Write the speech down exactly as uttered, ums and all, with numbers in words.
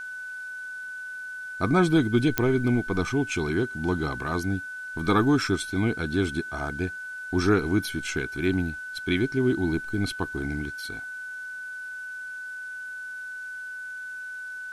Однажды к Дуде Праведному подошел человек благообразный, в дорогой шерстяной одежде абе, уже выцветшей от времени, с приветливой улыбкой на спокойном лице.